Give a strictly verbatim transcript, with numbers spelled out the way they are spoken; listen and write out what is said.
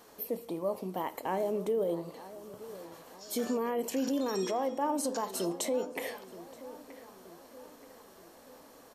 fifty, welcome back. I am doing Super Mario three D Land Dry Bowser Battle. Take